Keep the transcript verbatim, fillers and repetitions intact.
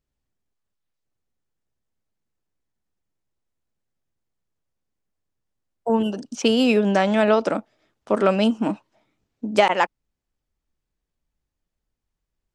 Un, sí, un daño al otro, por lo mismo. Ya la